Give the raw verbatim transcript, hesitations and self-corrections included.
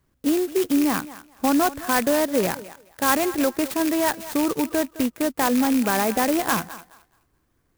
ᱤᱧ ᱠᱤ ᱤᱧᱟᱜ ᱦᱚᱱᱚᱛ ᱦᱟᱨᱰᱣᱭᱟᱨ ᱨᱮᱭᱟᱜ ᱠᱟᱨᱮᱱᱴ ᱞᱳᱠᱮᱥᱚᱱ ᱨᱮᱭᱟᱜ ᱥᱩᱨ ᱩᱛᱟᱹᱨ ᱴᱤᱠᱟᱹ ᱛᱟᱞᱢᱟᱧ ᱵᱟᱰᱟᱭ ᱫᱟᱲᱤᱭᱟᱜᱼᱟ ?